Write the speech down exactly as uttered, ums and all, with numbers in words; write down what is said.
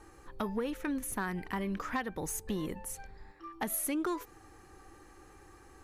away from the sun at incredible speeds. A single